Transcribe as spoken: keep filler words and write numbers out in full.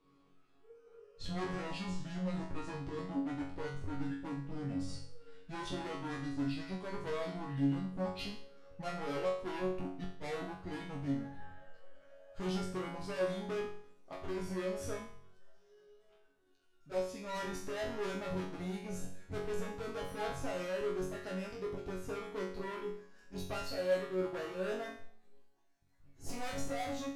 senhor Regis Lima, representando o deputado Frederico Antunes, e os vereadores Egídio Carvalho, Lilian Cucci, Manuela Couto e Paulo Kleinobin. Registramos ainda a presença da senhora Esther Luana Rodrigues, representando a Força Aérea, o Destacamento de Proteção e Controle do Espaço Aéreo de Uruguaiana, senhor Sérgio